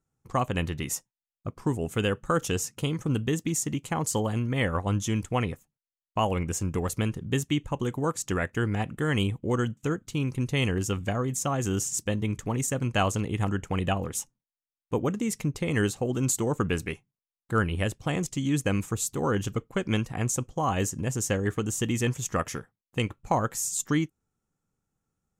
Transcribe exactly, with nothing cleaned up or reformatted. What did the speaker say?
Profit entities. Approval for their purchase came from the Bisbee City Council and Mayor on June twentieth. Following this endorsement, Bisbee Public Works Director Matt Gurney ordered thirteen containers of varied sizes, spending twenty-seven thousand eight hundred twenty dollars. But what do these containers hold in store for Bisbee? Gurney has plans to use them for storage of equipment and supplies necessary for the city's infrastructure. Think parks, streets,